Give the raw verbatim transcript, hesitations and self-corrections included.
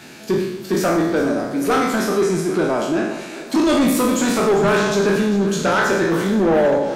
w tych, w tych samych plenerach. Więc dla mnie, proszę Państwa, to jest niezwykle ważne. Trudno więc sobie, proszę Państwa, wyobrazić, że ten film, czy ta akcja tego filmu o